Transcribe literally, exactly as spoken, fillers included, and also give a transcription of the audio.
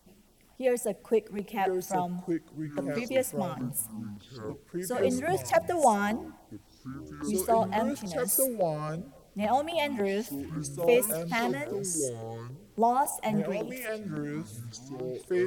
Here's a quick recap Here's from quick recap the previous months. So in Ruth chapter one, we so saw emptiness. One, Naomi and Ruth faced famines, loss, and grief.